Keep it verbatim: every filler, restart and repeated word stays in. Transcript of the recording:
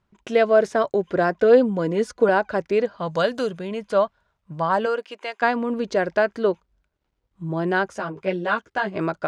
इतल्या वर्सां उपरांतय मनीसकुळाखातीर हबल दुर्बिणीचो वालोर कितें काय म्हूण विचारतात लोक. मनाक सामकें लागता हें म्हाका.